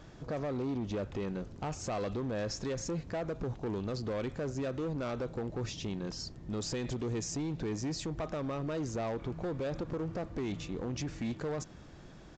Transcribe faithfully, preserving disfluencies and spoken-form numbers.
O Cavaleiro de Atena. A sala do mestre é cercada por colunas dóricas e adornada com cortinas. No centro do recinto existe um patamar mais alto coberto por um tapete, onde fica o